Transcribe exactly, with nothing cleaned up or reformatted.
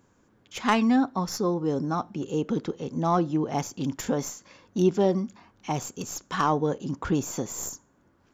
China also will not be able to ignore U S interests even as its power increases.